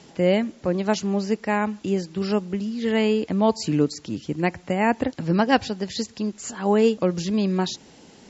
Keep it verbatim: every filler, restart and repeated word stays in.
ponieważ muzyka jest dużo bliżej emocji ludzkich. Jednak teatr wymaga przede wszystkim całej olbrzymiej maszyny